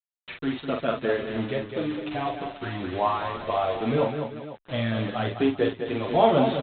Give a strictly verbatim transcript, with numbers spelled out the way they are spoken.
free stuff out there and get some cow for free. Why buy the milk? And I think that in the long run,